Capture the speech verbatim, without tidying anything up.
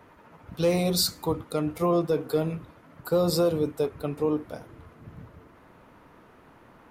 Players could control the gun cursor with the control pad.